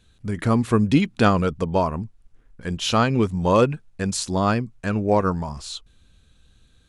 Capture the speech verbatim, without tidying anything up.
They come from deep down at the bottom and shine with mud and slime and water moss.